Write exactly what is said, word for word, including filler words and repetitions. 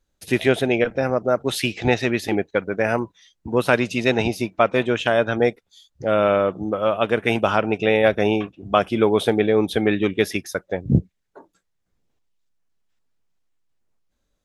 स्थितियों से नहीं करते, हम अपने आप को सीखने से भी सीमित कर देते हैं। हम वो सारी चीजें नहीं सीख पाते जो शायद हमें एक, अ, अगर कहीं बाहर निकले या कहीं बाकी लोगों से मिले, उनसे मिलजुल के सीख सकते हैं।